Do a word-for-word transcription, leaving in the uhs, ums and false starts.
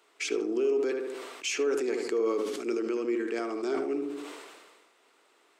Actually a little bit short. I think I could go another millimeter down on that one.